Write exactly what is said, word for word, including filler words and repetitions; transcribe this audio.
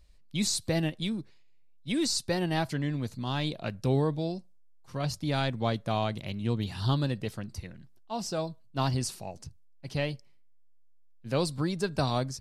You spend it, you you spend an afternoon with my adorable, crusty-eyed white dog, and you'll be humming a different tune. Also, not his fault, okay? Those breeds of dogs